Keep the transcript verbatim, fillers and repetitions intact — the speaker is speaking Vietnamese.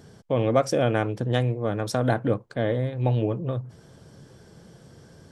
Còn các bác sẽ là làm thật nhanh và làm sao đạt được cái mong muốn thôi.